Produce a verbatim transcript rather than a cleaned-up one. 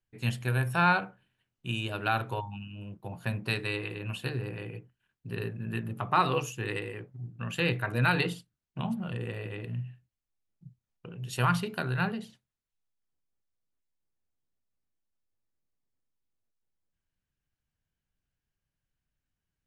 tienes que rezar y hablar con, con gente de, no sé, de, de, de- de papados, eh, no sé, cardenales, ¿no? Eh, ¿se llama así, cardenales?